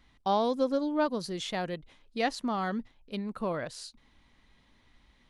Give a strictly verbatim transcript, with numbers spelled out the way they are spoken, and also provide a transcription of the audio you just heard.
All the little Ruggleses shouted, "Yes, marm," in chorus.